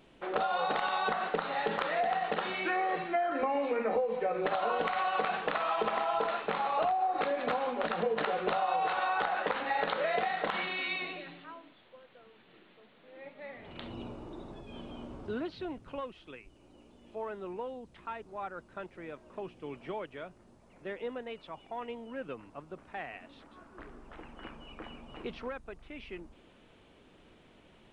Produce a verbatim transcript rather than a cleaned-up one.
Listen closely, for in the low tidewater country of coastal Georgia, there emanates a haunting rhythm of the past. Its repetition